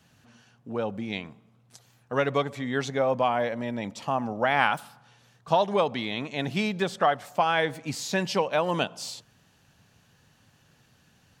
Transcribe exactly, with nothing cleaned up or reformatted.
well-being. I read a book a few years ago by a man named Tom Rath called Well-Being, and he described five essential elements